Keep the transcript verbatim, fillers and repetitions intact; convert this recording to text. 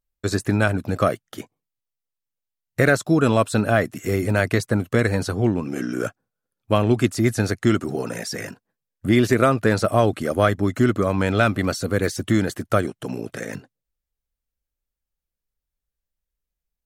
todennäköisesti nähnyt ne kaikki. Eräs kuuden lapsen äiti ei enää kestänyt perheensä hullunmyllyä, vaan lukitsi itsensä kylpyhuoneeseen. Viilsi ranteensa auki ja vaipui kylpyammeen lämpimässä vedessä tyynesti tajuttomuuteen.